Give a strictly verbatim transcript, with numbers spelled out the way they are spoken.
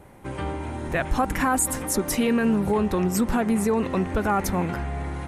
Der Podcast zu Themen rund um Supervision und Beratung.